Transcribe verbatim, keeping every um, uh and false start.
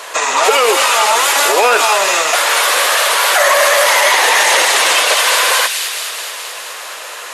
two, one.